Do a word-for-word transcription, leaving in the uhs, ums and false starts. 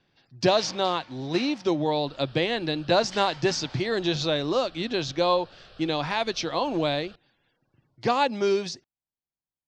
does not leave the world abandoned, does not disappear and just say, look, you just go, you know, have it your own way. God moves